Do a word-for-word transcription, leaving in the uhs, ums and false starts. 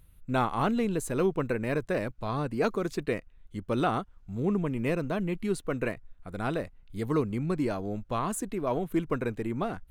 நான் ஆன்லைன்ல செலவு பண்ற நேரத்த பாதியா குறைச்சுட்டேன். இப்பல்லாம் மூணு மணி நேரம் தான் நெட் யூஸ் பண்றேன். அதனால எவ்ளோ நிம்மதியாவும் பாசிட்டிவாவும் ஃபீல் பண்றேன் தெரியுமா?